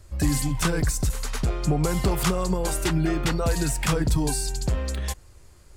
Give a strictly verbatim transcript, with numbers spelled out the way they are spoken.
Diesen Text, Momentaufnahme aus dem Leben eines Kaitos.